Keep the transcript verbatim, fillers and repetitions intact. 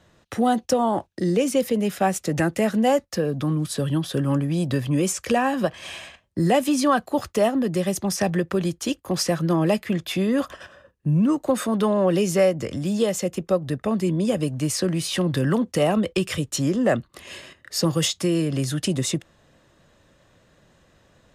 pointant les effets néfastes d'Internet, dont nous serions selon lui devenus esclaves, la vision à court terme des responsables politiques concernant la culture. Nous confondons les aides liées à cette époque de pandémie avec des solutions de long terme, écrit-il, sans rejeter les outils de substitution